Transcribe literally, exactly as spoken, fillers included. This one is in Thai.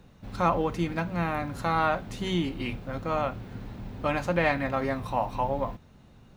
ค่า โอ ที พนักงานค่าที่อีกแล้วก็เออนักแสดงเนี่ยเรายังขอเขาแบบ